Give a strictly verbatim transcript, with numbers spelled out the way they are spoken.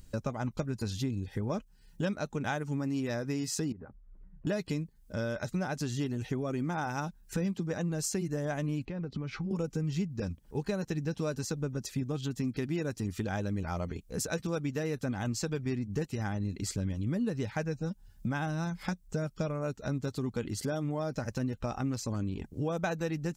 طبعا قبل تسجيل الحوار لم أكن أعرف من هي هذه السيدة، لكن أثناء تسجيل الحوار معها فهمت بأن السيدة يعني كانت مشهورة جدا، وكانت ردتها تسببت في ضجة كبيرة في العالم العربي. سألتها بداية عن سبب ردتها عن الإسلام، يعني ما الذي حدث معها حتى قررت أن تترك الإسلام وتعتنق النصرانية. وبعد ردتها